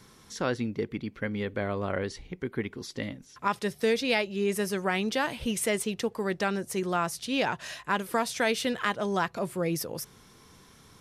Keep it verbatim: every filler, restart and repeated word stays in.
criticising Deputy Premier Barilaro's hypocritical stance. After thirty-eight years as a ranger, he says he took a redundancy last year out of frustration at a lack of resource.